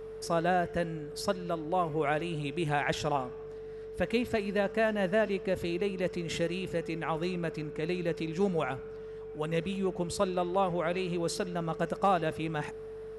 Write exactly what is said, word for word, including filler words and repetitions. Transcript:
صلاة صلى الله عليه بها عشرا، فكيف إذا كان ذلك في ليلة شريفة عظيمة كليلة الجمعة، ونبيكم صلى الله عليه وسلم قد قال فيما